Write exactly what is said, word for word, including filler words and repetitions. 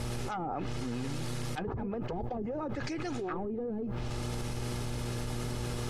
อันนี้ทำเหมือนต่อไปเยอะจะคิดนะกูเอาอีกเลย